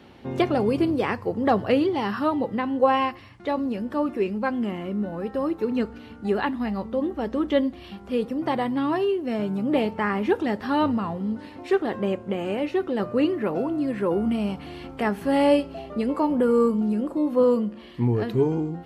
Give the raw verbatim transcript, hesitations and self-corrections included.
Chắc là quý thính giả cũng đồng ý là hơn một năm qua, trong những câu chuyện văn nghệ mỗi tối chủ nhật giữa anh Hoàng Ngọc Tuấn và Tú Trinh thì chúng ta đã nói về những đề tài rất là thơ mộng, rất là đẹp đẽ, rất là quyến rũ như rượu nè, cà phê, những con đường, những khu vườn, mùa thu,